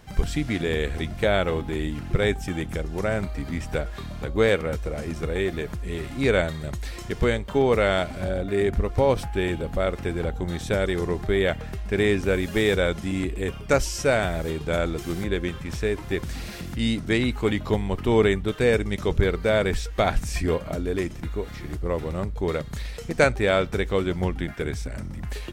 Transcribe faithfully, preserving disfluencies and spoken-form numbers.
Il possibile rincaro dei prezzi dei carburanti vista la guerra tra Israele e Iran, e poi ancora eh, le proposte da parte della commissaria europea Teresa Ribera di eh, tassare dal duemilaventisette i veicoli con motore endotermico per dare spazio all'elettrico, ci riprovano ancora, e tante altre cose molto interessanti.